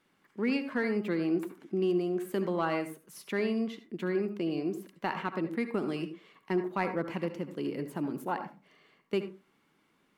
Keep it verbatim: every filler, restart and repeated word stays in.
Reoccurring dreams, meaning symbolize strange dream themes that happen frequently and quite repetitively in someone's life. They